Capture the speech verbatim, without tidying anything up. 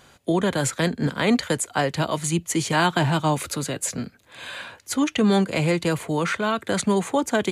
oder das Renteneintrittsalter auf siebzig Jahre heraufzusetzen. Zustimmung erhält der Vorschlag, dass nur vorzeitig